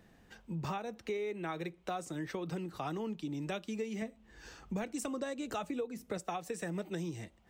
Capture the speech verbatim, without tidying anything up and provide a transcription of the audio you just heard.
भारत के नागरिकता संशोधन कानून की निंदा की गई है। भारतीय समुदाय के काफी लोग इस प्रस्ताव से सहमत नहीं हैं।